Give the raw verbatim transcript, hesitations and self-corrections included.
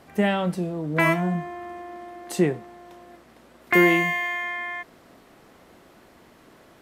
Down to one, two, three.